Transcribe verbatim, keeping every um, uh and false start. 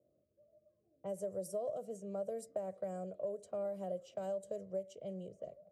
As a result of his mother's background, Otar had a childhood rich in music.